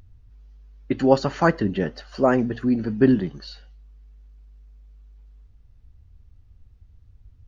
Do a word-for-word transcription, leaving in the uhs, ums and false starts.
It was a fighter jet flying between the buildings.